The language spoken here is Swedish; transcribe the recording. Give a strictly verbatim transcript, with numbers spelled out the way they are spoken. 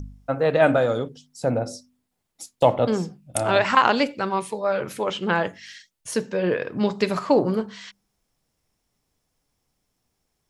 Det är det enda jag har gjort sedan dess. Startat. Mm. Ja, det är härligt när man får, får sån här supermotivation.